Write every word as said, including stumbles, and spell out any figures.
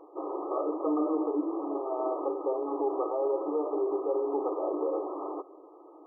इस संबंध में सभी परिचालकों को बताया जाती है, अधिकारियों को बताया जाएगा।